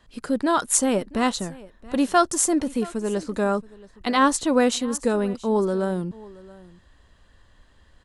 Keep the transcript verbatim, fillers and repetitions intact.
He could not say it better, but he felt a sympathy for the little girl and asked her where she was going all alone.